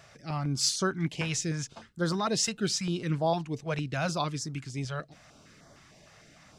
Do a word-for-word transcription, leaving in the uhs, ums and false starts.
on certain cases. There's a lot of secrecy involved with what he does, obviously, because these are